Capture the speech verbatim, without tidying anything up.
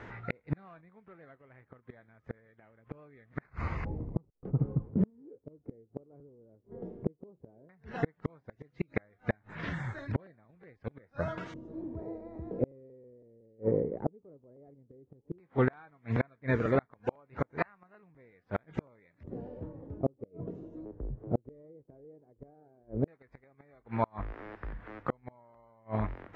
Eh, no, ningún problema con las escorpianas, eh, Laura, todo bien. Ok, por las dudas. Qué cosa, ¿eh? Qué cosa, qué chica esta. Bueno, un beso, un beso. Eh, eh, a mí cuando por ahí alguien te dice, sí, fulano, mengano tiene problemas con vos, dijo, ah, mandale un beso, ¿eh? Todo bien. Ok, ok, está bien, acá medio que se quedó medio como, como